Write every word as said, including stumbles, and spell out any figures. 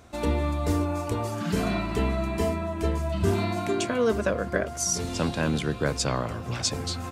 Try to live without regrets. Sometimes regrets are our blessings.